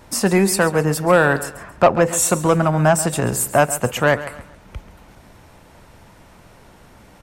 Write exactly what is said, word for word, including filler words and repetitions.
seduce her with his words, but with subliminal messages. That's the trick.